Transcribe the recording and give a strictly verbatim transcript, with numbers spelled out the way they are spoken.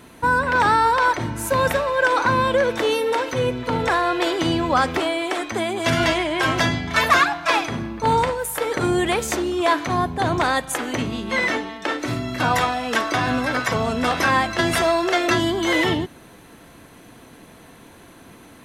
旗祭り可愛いあの子の愛